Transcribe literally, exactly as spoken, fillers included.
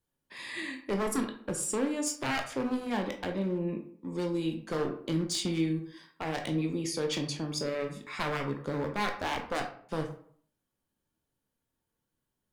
It wasn't a serious thought for me. I, I didn't really go into uh, any research in terms of how I would go about that, but the